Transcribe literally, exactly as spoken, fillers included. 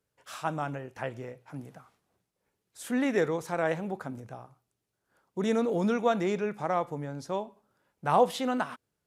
하만을 달게 합니다. 순리대로 살아야 행복합니다. 우리는 오늘과 내일을 바라보면서 나 없이는